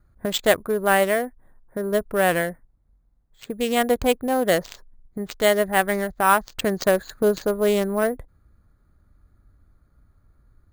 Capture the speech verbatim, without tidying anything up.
Her step grew lighter, her lip redder. She began to take notice, instead of having her thoughts turn so exclusively inward.